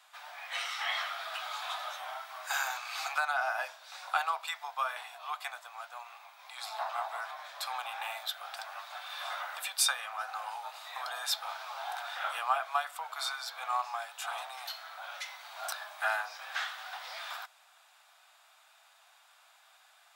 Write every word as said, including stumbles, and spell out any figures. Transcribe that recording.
And then I, I know people by looking at them. I don't usually remember too many names, but then if you'd say them, I know who, who it is. But yeah, my, my focus has been on my training, and